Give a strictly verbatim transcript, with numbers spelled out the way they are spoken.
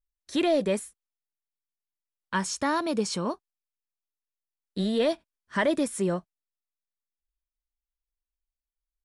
きれいです。明日雨でしょ？いいえ、晴れですよ。